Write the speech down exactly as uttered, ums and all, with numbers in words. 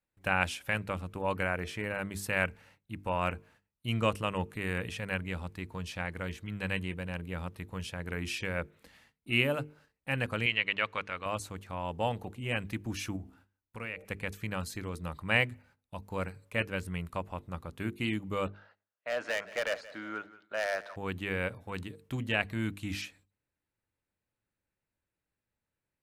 fenntartható agrár és élelmiszer, ipar, ingatlanok és energiahatékonyságra is, minden egyéb energiahatékonyságra is él. Ennek a lényege gyakorlatilag az, hogyha a bankok ilyen típusú projekteket finanszíroznak meg, akkor kedvezményt kaphatnak a tőkéjükből. Ezen keresztül lehet, hogy, hogy tudják ők is